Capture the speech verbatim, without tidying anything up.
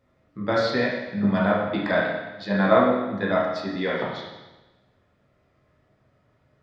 Va ser nomenat vicari general de l'arxidiòcesi.